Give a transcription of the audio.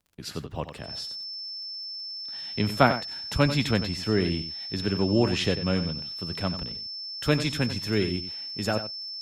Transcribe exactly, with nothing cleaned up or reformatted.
it's for the podcast. In fact, twenty twenty-three is a bit of a watershed moment for the company. twenty twenty-three is our